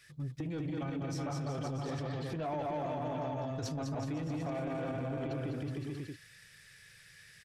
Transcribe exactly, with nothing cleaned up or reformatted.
Dinge bleiben das Wasser. Ich finde auch, dass man auf jeden Fall